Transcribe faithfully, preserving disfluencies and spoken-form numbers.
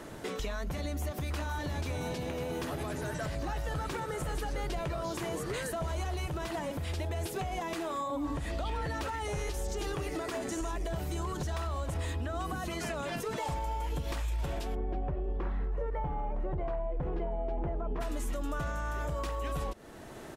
Can't tell him if he call again. Life never promises a bed of roses, so I live my life the best way I know. Go on a vibes, chill with my brethren, what the future holds. Nobody's sure today. Today, today, today. Never promise tomorrow.